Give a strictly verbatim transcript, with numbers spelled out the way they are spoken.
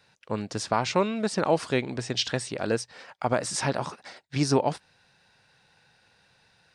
Und es war schon ein bisschen aufregend, ein bisschen stressig alles, aber es ist halt auch, wie so oft